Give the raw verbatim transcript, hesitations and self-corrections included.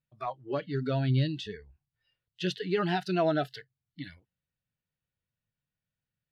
about what you're going into. Just, you don't have to know enough to, you know,